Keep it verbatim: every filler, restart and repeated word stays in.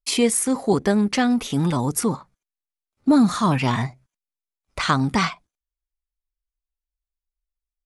薛司户登张亭楼坐。孟浩然，唐代。